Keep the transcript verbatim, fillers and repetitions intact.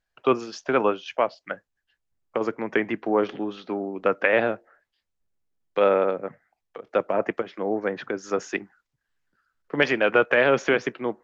todas as estrelas do espaço, né? Por causa que não tem tipo as luzes do, da Terra para tapar tipo as nuvens, coisas assim. Imagina, da Terra, se estivesse tipo no,